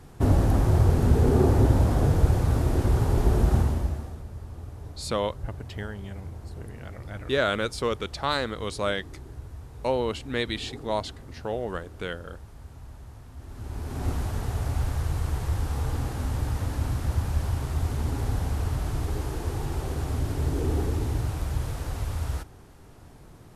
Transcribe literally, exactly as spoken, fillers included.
So puppeteering it almost. Maybe I don't. I don't yeah, know. and it, so at the time it was like, oh, maybe she lost control right there.